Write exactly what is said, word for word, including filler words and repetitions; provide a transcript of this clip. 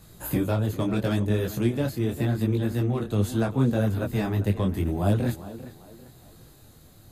Ciudades completamente destruidas y decenas de miles de muertos. La cuenta desgraciadamente continúa. El resto...